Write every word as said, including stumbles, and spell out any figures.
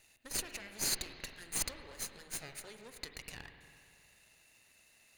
Mister Jarvis stooped and still whistling softly lifted the cat.